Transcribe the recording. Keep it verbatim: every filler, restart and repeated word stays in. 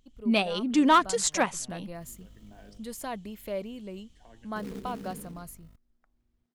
Nay, do not distress me. ਜੋ ਸਾਡੀ ferry ਲਈ ਮਨਭਾਗਾ ਸਮਾਂ ਸੀ।